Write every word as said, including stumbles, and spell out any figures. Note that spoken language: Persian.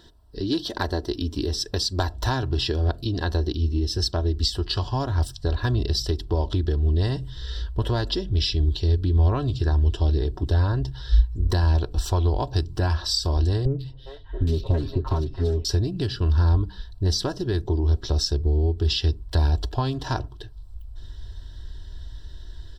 یک عدد ای دی اس اس بدتر بشه و این عدد ای دی اس اس برای بیست و چهار هفته در همین استیت باقی بمونه، متوجه میشیم که بیمارانی که در مطالعه بودند در فالوآپ ده ساله سنینگشون هم نسبت به گروه پلاسبو به شدت پایین تر بوده.